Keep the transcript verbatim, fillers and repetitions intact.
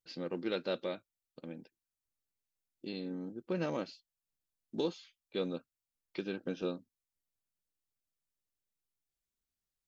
Se me rompió la tapa, solamente. Y después nada más. ¿Vos? ¿Qué onda? ¿Qué tenés pensado?